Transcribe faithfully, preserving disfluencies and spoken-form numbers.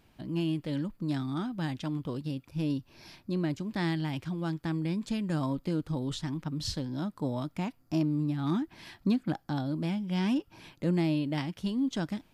ngay từ lúc nhỏ và trong tuổi dậy thì. Nhưng mà chúng ta lại không quan tâm đến chế độ tiêu thụ sản phẩm sữa của các em nhỏ, nhất là ở bé gái. Điều này đã khiến cho các